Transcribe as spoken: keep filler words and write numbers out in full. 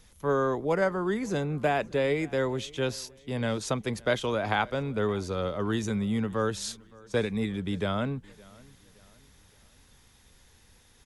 For whatever reason, that day, there was just, you know, something special that happened. There was a, a reason the universe said it needed to be done.